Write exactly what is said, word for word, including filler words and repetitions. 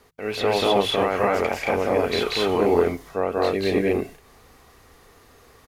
There is also a private Catholic school in Protivin.